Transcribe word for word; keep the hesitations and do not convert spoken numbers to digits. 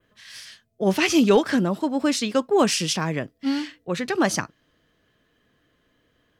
我发现有可能会不会是一个过失杀人。嗯，我是这么想，